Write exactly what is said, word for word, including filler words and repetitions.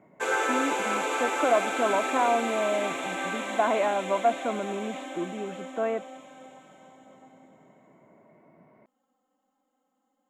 Všetko robíte lokálne, vy dvaja vo vašom mini štúdiu, že to je